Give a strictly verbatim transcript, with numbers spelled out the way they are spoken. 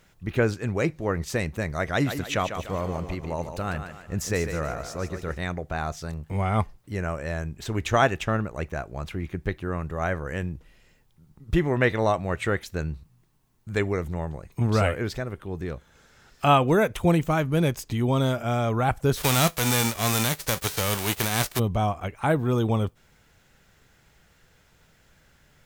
Because in wakeboarding, same thing. Like I used to I chop the throttle on people all the time and, and save their ass, like, like if they're handle passing. Wow. You know, and so we tried a tournament like that once where you could pick your own driver, and people were making a lot more tricks than they would have normally. Right. So it was kind of a cool deal. Uh, we're at twenty-five minutes. Do you want to uh, wrap this one up, and then on the next episode we can ask them about? Like, I really want to.